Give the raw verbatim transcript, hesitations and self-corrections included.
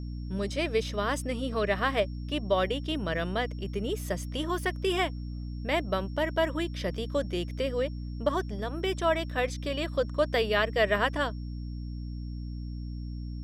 मुझे विश्वास नहीं हो रहा है कि बॉडी की मरम्मत इतनी सस्ती हो सकती है! मैं बम्पर पर हुई क्षति को देखते हुए बहुत लंबे चौड़े खर्च के लिए खुद को तैयार कर रहा था।